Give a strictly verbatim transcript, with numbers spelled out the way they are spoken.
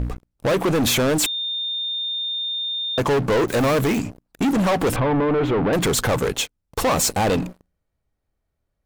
like with insurance, boat, and R V. Even help with homeowners or renters coverage. Plus, add an